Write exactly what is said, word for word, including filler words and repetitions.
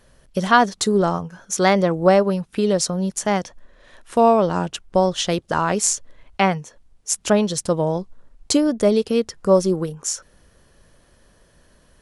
It had two long, slender waving feelers on its head, four large ball-shaped eyes, and, strangest of all, two delicate gauzy wings.